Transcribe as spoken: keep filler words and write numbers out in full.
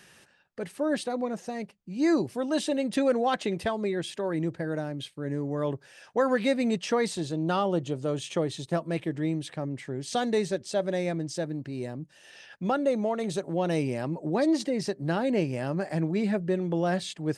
But first, I want to thank you for listening to and watching Tell Me Your Story, New Paradigms for a New World, where we're giving you choices and knowledge of those choices to help make your dreams come true. Sundays at seven a m and seven p m, Monday mornings at one a m, Wednesdays at nine a m, and we have been blessed with